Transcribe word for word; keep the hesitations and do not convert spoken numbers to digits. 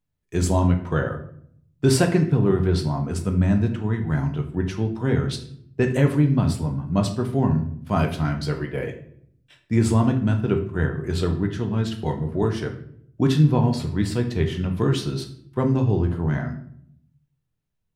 Islamic prayer. The second pillar of Islam is the mandatory round of ritual prayers that every Muslim must perform five times every day. The Islamic method of prayer is a ritualized form of worship, which involves the recitation of verses from the Holy Quran.